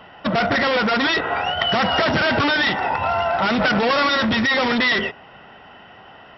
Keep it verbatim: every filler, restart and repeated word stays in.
పత్రికల్లో చదివి కక్కచ్చినట్టున్నది. అంత ఘోరమైన బిజీగా ఉండి